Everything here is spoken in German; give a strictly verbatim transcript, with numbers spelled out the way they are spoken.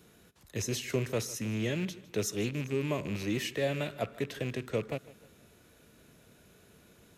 Es ist schon faszinierend, dass Regenwürmer und Seesterne abgetrennte Körper